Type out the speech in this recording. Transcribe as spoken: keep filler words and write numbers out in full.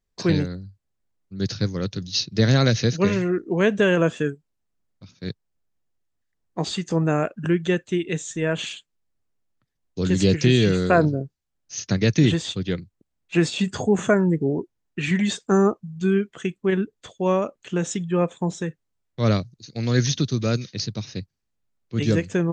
Très, Queenie. euh, je le mettrais, voilà, top dix. Derrière la fève, Moi, quand même. je... ouais, derrière la fève. Parfait. Ensuite, on a le gâté S C H. Bon, le Qu'est-ce que je gâté, suis euh, fan. c'est un gâté, Je suis, Sodium. je suis trop fan, les gros. Julius un, deux, Prequel, trois, classique du rap français. Voilà. On enlève juste Autobahn et c'est parfait. Podium. Exactement.